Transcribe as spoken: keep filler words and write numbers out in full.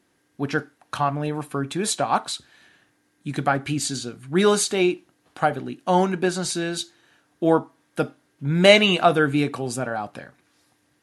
which are commonly referred to as stocks. You could buy pieces of real estate, privately owned businesses, or the many other vehicles that are out there.